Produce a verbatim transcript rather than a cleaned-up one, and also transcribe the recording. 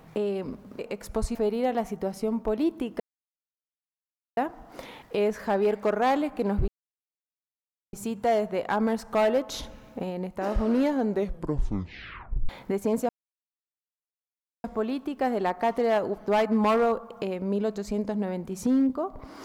eh, exposiferir a la situación política es Javier Corrales, que nos visita desde Amherst College en Estados Unidos, donde es profesor de Ciencias Políticas de la Cátedra Dwight Morrow en mil ochocientos noventa y cinco.